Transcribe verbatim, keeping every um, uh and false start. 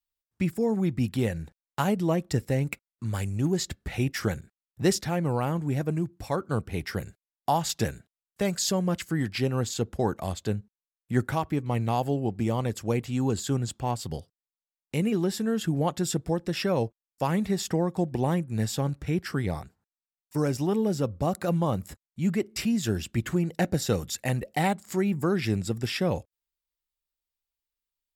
Before we begin, I'd like to thank my newest patron. This time around, we have a new partner patron, Austin. Thanks so much for your generous support, Austin. Your copy of my novel will be on its way to you as soon as possible. Any listeners who want to support the show, find Historical Blindness on Patreon. For as little as a buck a month, you get teasers between episodes and ad-free versions of the show.